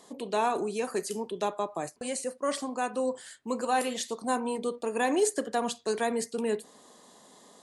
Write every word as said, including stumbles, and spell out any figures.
туда уехать, ему туда попасть. Если в прошлом году мы говорили, что к нам не идут программисты, потому что программисты умеют